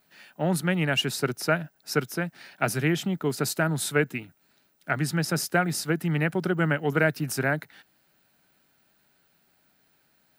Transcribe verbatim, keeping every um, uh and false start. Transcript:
On zmení naše srdce, srdce a z hriešníkov sa stanú svätí. Aby sme sa stali svätými, nepotrebujeme odvrátiť zrak